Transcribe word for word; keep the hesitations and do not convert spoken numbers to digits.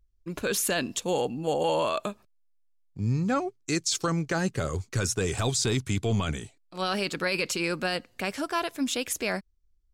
percent or more. Nope, it's from Geico, because they help save people money. Well, I hate to break it to you, but Geico got it from Shakespeare.